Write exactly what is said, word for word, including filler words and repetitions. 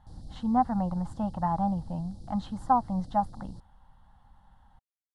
She never made a mistake about anything, and she saw things justly.